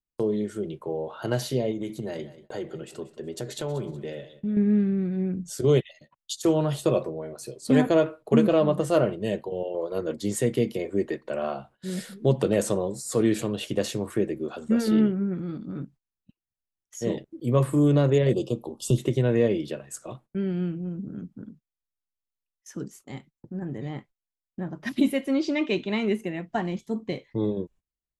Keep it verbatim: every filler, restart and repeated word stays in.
そういうふうにこう話し合いできないタイプの人ってめちゃくちゃ多いんで、うんうんうん、すごいね、貴重な人だと思いますよ。それから、これからまたさらにね、こう、なんだろう、人生経験増えていったら、うん、もっとね、そのソリューションの引き出しも増えていくはずだし、ね、今風な出会いで結構奇跡的な出会いじゃないですか。うんうんうんうん。そうですね。なんでね、なんか大切にしなきゃいけないんですけど、やっぱね、人って